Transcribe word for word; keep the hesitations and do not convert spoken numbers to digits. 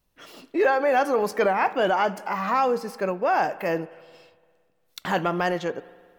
You know what I mean? I don't know what's going to happen. I, how is this going to work? And I had my manager at the